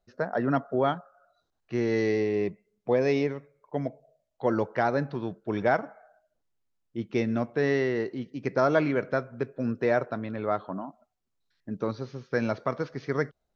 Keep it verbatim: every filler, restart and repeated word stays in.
hay una púa que puede ir como colocada en tu pulgar y que no te, y, y que te da la libertad de puntear también el bajo, ¿no? Entonces, este, en las partes que sí requieren